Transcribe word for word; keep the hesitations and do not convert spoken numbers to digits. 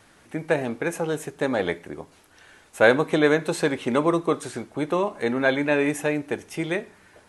Distintas empresas del sistema eléctrico. Sabemos que el evento se originó por un cortocircuito en una línea de Isa Interchile